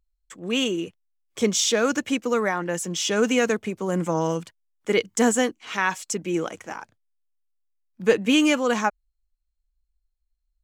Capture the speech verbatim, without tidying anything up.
we can show the people around us and show the other people involved that it doesn't have to be like that. But being able to have